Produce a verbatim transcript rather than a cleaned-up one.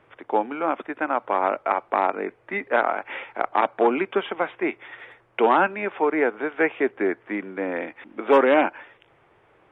Όμιλο, αυτή ήταν απα, απαραίτητη, α, απολύτως σεβαστή. Το αν η εφορία δεν δέχεται την ε, δωρεά